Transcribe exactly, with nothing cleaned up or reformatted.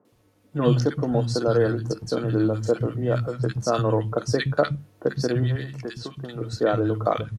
Inoltre promosse la realizzazione della ferrovia Avezzano-Roccasecca per servire il tessuto industriale locale.